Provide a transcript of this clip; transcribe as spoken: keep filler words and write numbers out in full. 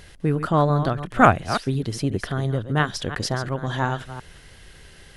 We will call on Doctor Price for you to see the kind of master Cassandra will have.